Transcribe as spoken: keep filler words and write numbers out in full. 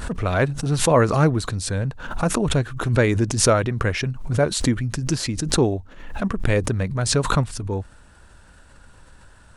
replied that as far as I was concerned, I thought I could convey the desired impression without stooping to deceit at all, and prepared to make myself comfortable.